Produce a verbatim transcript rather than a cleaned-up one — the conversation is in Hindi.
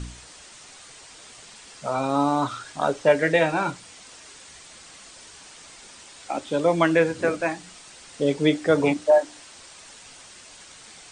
आ, आज सैटरडे है ना। आ, चलो मंडे से चलते हैं। एक वीक का घूम के आए।